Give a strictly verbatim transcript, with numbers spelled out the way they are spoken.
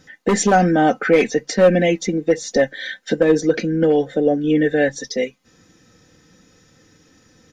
This landmark creates a terminating vista for those looking north along University.